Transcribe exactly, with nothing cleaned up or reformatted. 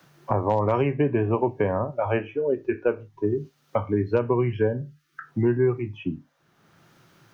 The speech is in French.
Avant l'arrivée des Européens, la région était habitée par les aborigènes Mulurigi.